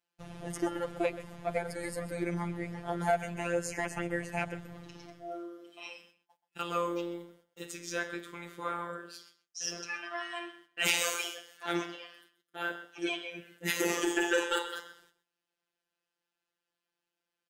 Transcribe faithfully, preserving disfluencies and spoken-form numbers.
It's coming up quick. I gotta go get some food. I'm hungry. I'm having the stress hungers happen. Hello. It's exactly twenty-four hours. So turn around. I'm... Uh,